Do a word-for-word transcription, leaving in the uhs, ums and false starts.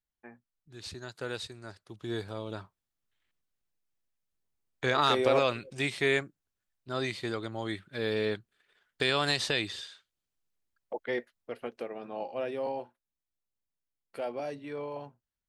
Eh, Decí no estar haciendo una estupidez ahora. Eh, ok, ah, o- perdón, dije, no dije lo que moví. Eh, peón E seis. ok, perfecto, hermano. Ahora yo, caballo.